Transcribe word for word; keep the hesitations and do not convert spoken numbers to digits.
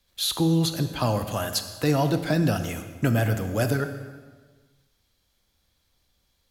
Schools and power plants, they all depend on you, no matter the weather